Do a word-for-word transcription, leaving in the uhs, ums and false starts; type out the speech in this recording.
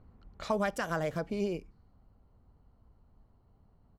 เขาวัดจากอะไรครับพี่